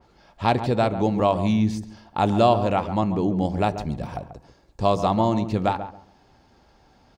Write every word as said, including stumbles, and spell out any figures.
هر که در گمراهی است الله رحمان به او مهلت می‌دهد تا زمانی که و